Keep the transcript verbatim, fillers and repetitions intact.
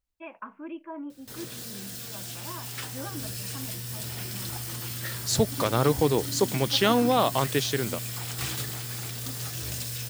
でアフリカに行くっていう人だったらルワンダってかなり最適なんですよ。そっか、なるほど。そっか、もう治安は安定してるんだ。